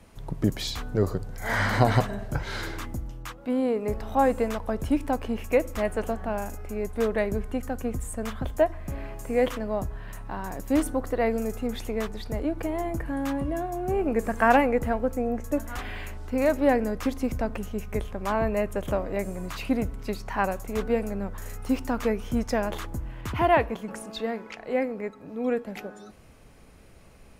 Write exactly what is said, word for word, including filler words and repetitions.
Би биш. Нөхөд. Би нэг тухайн үед нэг гоё TikTok хийх гээд найз залуутайгаа тэгээд би өөрөө айгүй TikTok хийх сонирхолтой. Тэгэл нөгөө Facebook дээр айгүй нэг тиймшлэг ярьдаг шнэ. You can call me ингээд гараа ингээд тавьгууд ингээд. Тэгээ би яг нөгөө тэр TikTok хийх гээл манай найз залуу яг ингээд чихэр идчихэж таараа. Тэгээ би яг нөгөө TikTok яг хийж байгаа л хараа гэл ингэсэн чи яг яг ингээд нүрээ тавьв.